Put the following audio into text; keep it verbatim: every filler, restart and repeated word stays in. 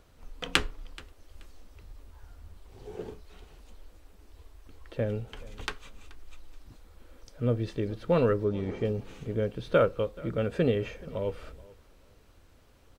ten. And obviously if it's one revolution, you're going to start, or you're going to finish off